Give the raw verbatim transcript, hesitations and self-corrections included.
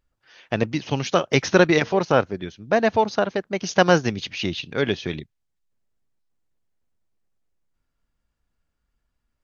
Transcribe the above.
Yani bir sonuçta ekstra bir efor sarf ediyorsun. Ben efor sarf etmek istemezdim hiçbir şey için. Öyle söyleyeyim.